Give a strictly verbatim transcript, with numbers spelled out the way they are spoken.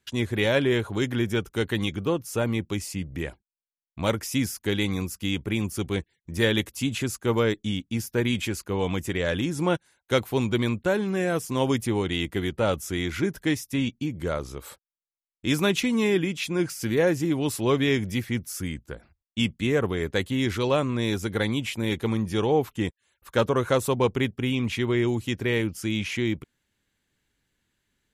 В нынешних реалиях выглядят как анекдот сами по себе. Марксистско-ленинские принципы диалектического и исторического материализма как фундаментальные основы теории кавитации жидкостей и газов. И значение личных связей в условиях дефицита. И первые, такие желанные заграничные командировки, в которых особо предприимчивые ухитряются еще и